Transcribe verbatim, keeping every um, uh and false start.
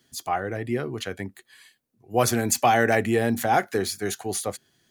inspired idea, which I think was an inspired idea. In fact, there's there's cool stuff